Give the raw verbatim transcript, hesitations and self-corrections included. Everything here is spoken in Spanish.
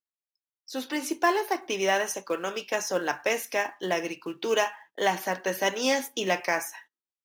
Sus principales actividades económicas son la pesca, la agricultura, las artesanías y la caza.